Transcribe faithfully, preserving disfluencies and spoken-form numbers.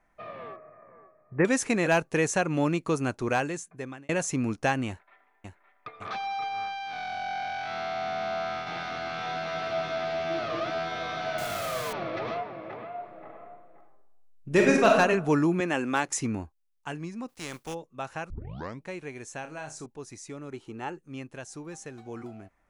Debes generar tres armónicos naturales de manera simultánea. Debes bajar el volumen al máximo. Al mismo tiempo, bajar la bronca y regresarla a su posición original mientras subes el volumen.